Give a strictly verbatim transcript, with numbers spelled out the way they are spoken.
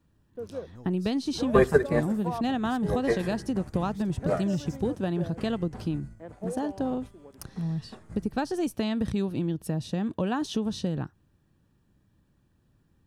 אני בן שישים ואחת היום, ולפני למעלה מחודש הגשתי דוקטורט במשפטים לשיפוט, ואני מחכה לבודקים. מזל טוב. ממש. בתקווה שזה יסתיים בחיוב אם ירצה השם, עולה שוב השאלה.